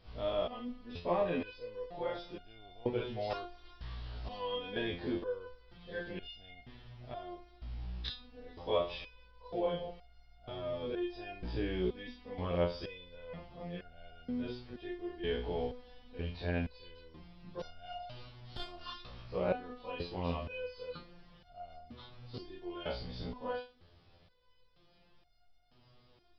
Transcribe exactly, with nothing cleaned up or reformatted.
Um, respondents request to do a little bit more on the Mini Cooper air conditioning uh, clutch coil. Uh, they tend to, at least from what I've seen uh, on the internet, in this particular vehicle, they tend to burn out. So I had to replace one on this, and um, some people asked me some questions.